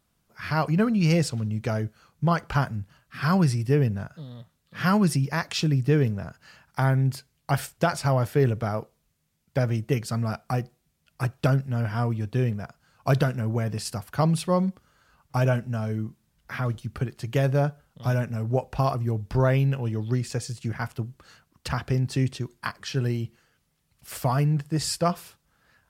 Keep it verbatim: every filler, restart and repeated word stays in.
how, you know, when you hear someone, you go, Mike Patton, how is he doing that? Mm. How is he actually doing that? And I, that's how I feel about Daveed Diggs. I'm like, I, I don't know how you're doing that. I don't know where this stuff comes from. I don't know how you put it together. Mm. I don't know what part of your brain or your recesses you have to tap into to actually find this stuff.